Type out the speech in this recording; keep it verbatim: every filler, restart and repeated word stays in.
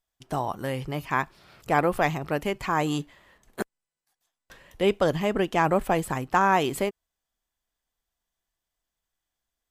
ต่อเลยนะคะการรถไฟแห่งประเทศไทยได้เปิดให้บริการรถไฟสายใต้เส้น